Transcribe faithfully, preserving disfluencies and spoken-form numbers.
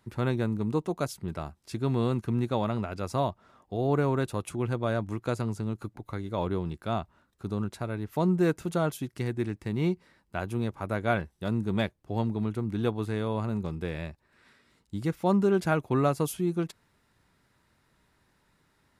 변액연금도 똑같습니다. 지금은 금리가 워낙 낮아서 오래오래 저축을 해봐야 물가 상승을 극복하기가 어려우니까 그 돈을 차라리 펀드에 투자할 수 있게 해드릴 테니 나중에 받아갈 연금액, 보험금을 좀 늘려보세요 하는 건데, 이게 펀드를 잘 골라서 수익을